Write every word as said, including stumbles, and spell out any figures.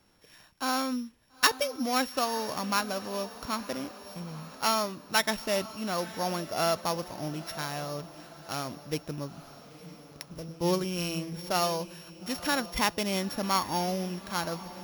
Um, I think more so on my level of confidence. Mhm. Um, like I said, you know, growing up, I was the only child, um, victim of bullying. So just kind of tapping into my own kind of